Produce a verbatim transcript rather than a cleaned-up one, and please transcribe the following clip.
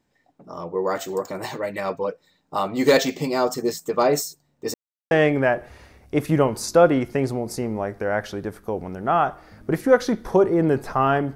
Uh, where we're actually working on that right now, but um, you can actually ping out to this device. This saying that if you don't study, things won't seem like they're actually difficult when they're not. But if you actually put in the time